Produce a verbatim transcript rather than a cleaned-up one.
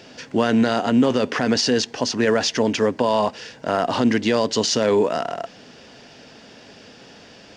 when uh, another premises, possibly a restaurant or a bar, uh, one hundred yards or so uh,